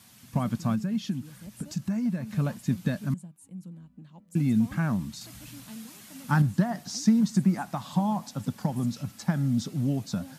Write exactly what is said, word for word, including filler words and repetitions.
privatisation, but today their collective debt is a billion pounds. And debt seems to be at the heart of the problems of Thames Water.